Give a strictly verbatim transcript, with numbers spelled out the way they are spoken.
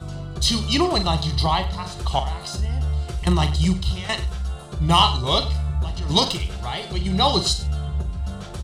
to, you know when like you drive past a car accident and like you can't not look, like you're looking, right? But you know it's